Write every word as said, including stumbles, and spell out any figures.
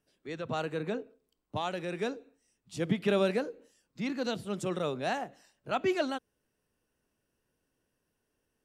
வேத பாரகர்கள், பாடகர்கள், ஜெபிக்கிறவர்கள், தீர்க்க தரிசனம் சொல்றவங்க, ரபிகள்னா